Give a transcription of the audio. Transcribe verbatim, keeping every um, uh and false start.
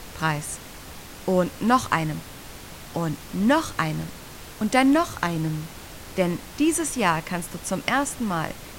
Preis. Und noch einem. Und noch einem. Und dann noch einem. Denn dieses Jahr kannst du zum ersten Mal